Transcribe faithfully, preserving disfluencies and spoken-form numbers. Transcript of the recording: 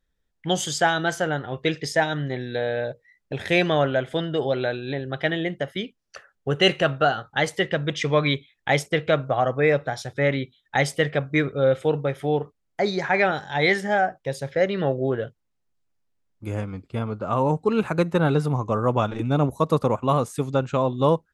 نص ساعة مثلا أو تلت ساعة من ال- الخيمة ولا الفندق ولا المكان اللي أنت فيه، وتركب بقى. عايز تركب بيتش باجي، عايز تركب عربية بتاع سفاري، عايز تركب بي فور باي فور، أي حاجة عايزها كسفاري موجودة. جامد جامد اهو، كل الحاجات دي انا لازم هجربها، لان انا مخطط اروح لها الصيف ده ان شاء الله.